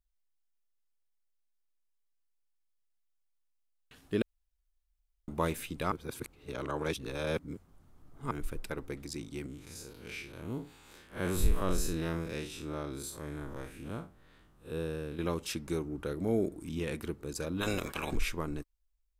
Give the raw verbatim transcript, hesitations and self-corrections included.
ባይፊዳ ያላውራጅ አንፈጠርበት ጊዜ የሚዘው እዚህ አዝለም እጅላል ሳይና ባይፊዳ ሌላው ችግሩ ደግሞ የእግር በዛለን ነው ሽባነት